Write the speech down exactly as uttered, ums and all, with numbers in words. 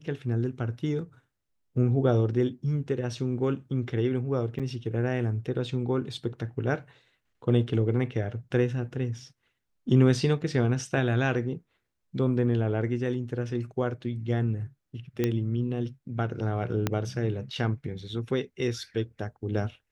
que al final del partido un jugador del Inter hace un gol increíble, un jugador que ni siquiera era delantero, hace un gol espectacular con el que logran quedar tres a tres. Y no es sino que se van hasta el alargue, donde en el alargue ya el Inter hace el cuarto y gana, y te elimina el, Bar- la- el Barça de la Champions. Eso fue espectacular.